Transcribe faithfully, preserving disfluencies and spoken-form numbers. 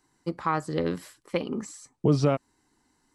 positive things. Was uh,